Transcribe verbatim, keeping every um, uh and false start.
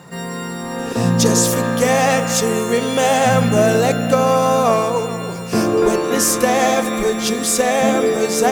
Just forget to remember, let go. When the staff put you Sambers